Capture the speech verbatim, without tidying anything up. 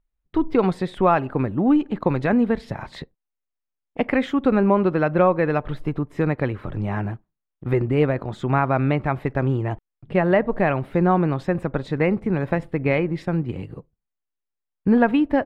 tutti omosessuali come lui e come Gianni Versace. È cresciuto nel mondo della droga e della prostituzione californiana. Vendeva e consumava metanfetamina, che all'epoca era un fenomeno senza precedenti nelle feste gay di San Diego. Nella vita